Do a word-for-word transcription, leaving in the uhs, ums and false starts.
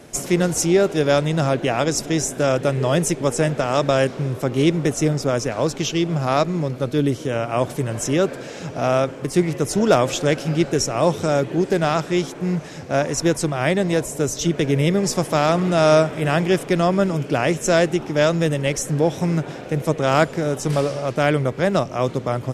Finanziert. Wir werden innerhalb Jahresfrist äh, dann neunzig Prozent der Arbeiten vergeben bzw. ausgeschrieben haben und natürlich äh, auch finanziert. Äh, bezüglich der Zulaufstrecken gibt es auch äh, gute Nachrichten. Äh, es wird zum einen jetzt das G I P E-Genehmigungsverfahren äh, in Angriff genommen und gleichzeitig werden wir in den nächsten Wochen den Vertrag äh, zur Erteilung der Brenner Autobahn